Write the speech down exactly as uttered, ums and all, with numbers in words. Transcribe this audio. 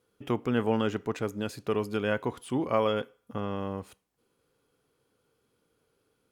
Je to úplne voľné, že počas dňa si to rozdelia ako chcú, ale uh, v